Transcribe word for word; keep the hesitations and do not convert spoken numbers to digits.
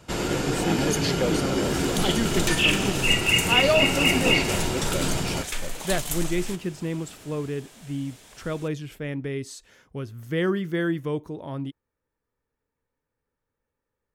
I do think it's uncool. I also think that when Jason Kidd's name was floated, the Trailblazers fan base was very, very vocal on the